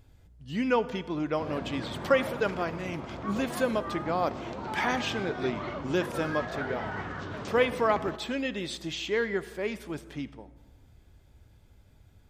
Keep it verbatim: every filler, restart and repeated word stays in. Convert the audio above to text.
You know people who don't know Jesus. Pray for them by name. Lift them up to God. Passionately lift them up to God. Pray for opportunities to share your faith with people.